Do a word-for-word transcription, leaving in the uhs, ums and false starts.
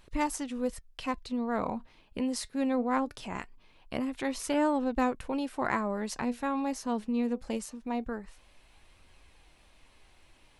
passage with Captain Rowe in the schooner Wildcat, and after a sail of about twenty-four hours, I found myself near the place of my birth.